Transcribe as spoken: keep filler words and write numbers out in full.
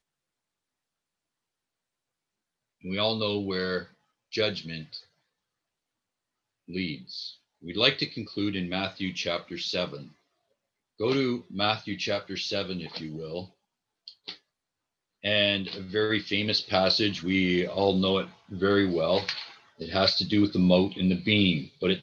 We all know where judgment leads. We'd like to conclude in Matthew chapter seven. Go to Matthew chapter seven, if you will. And a very famous passage, we all know it very well. It has to do with the mote and the beam, but it